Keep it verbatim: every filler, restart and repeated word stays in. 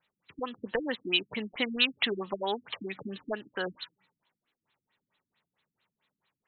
responsibility continues to evolve through consensus.